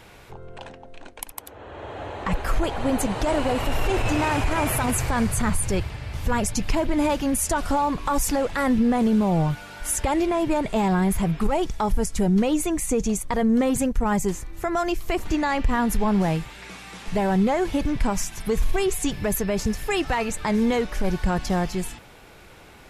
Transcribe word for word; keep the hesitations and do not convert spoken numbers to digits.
A quick winter getaway for fifty-nine pounds sounds fantastic. Flights to Copenhagen, Stockholm, Oslo and many more. Scandinavian Airlines have great offers to amazing cities at amazing prices from only fifty-nine pounds one way. There are no hidden costs with free seat reservations, free baggage and no credit card charges.